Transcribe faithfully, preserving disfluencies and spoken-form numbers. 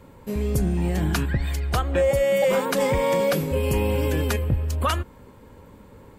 Kwame, Kwame, Kwame.